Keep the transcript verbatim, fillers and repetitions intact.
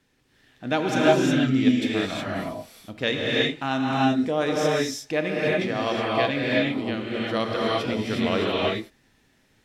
And that was definitely the eternal. Okay, and, and guys, getting a job, getting a you know, job that will change your life,